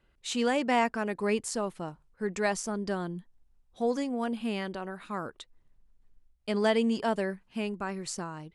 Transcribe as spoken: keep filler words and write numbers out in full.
She lay back on a great sofa, her dress undone, holding one hand on her heart and letting the other hang by her side.